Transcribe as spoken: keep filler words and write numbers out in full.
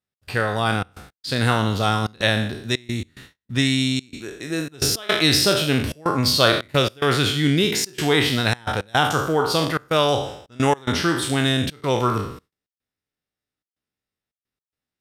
Carolina, Saint Helens Island, and the, the the site is such an important site because there was this unique situation that happened. After Fort Sumter fell, the Northern troops went in, took over the